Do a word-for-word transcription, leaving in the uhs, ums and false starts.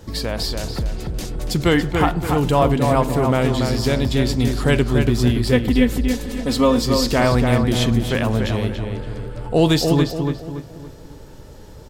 Success. To boot, Pat and Phil dive into how Phil manages his energy as an incredibly busy executive, as well as his scaling ambition for L N G. All this to list.